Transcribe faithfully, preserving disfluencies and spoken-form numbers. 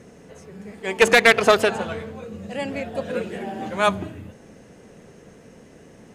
किसका कैरेक्टर सबसे अच्छा लगा? रणबीर कपूर। मैं